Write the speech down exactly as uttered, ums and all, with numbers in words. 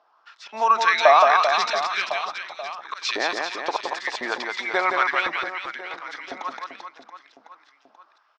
선물은 저희가 똑같이 똑같이 드리겠습니다. 땡을